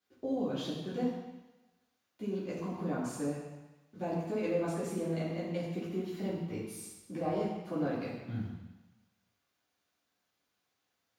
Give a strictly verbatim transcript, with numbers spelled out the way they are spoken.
oversette det til et konkurranseverktøy, eller hva skal jeg si, en, en effektiv fremtidsgreie for Norge. Mm.